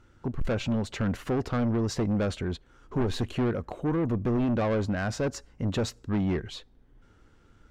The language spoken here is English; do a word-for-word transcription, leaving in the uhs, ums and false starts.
professionals turned full-time real estate investors who have secured a quarter of a billion dollars in assets in just three years.